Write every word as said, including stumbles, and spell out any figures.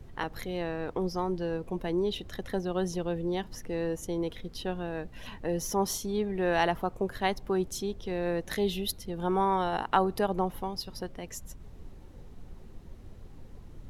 Après, heu, onze ans de compagnie, je suis très, très heureuse d'y revenir parce que c'est une écriture, heu heu, sensible, à la fois concrète, poétique, heu, très juste et vraiment, heu, à hauteur d'enfant sur ce texte.